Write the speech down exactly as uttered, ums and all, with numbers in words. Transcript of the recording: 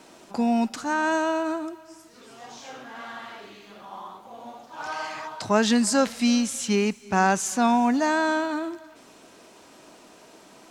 Contrat. Trois jeunes officiers passant là.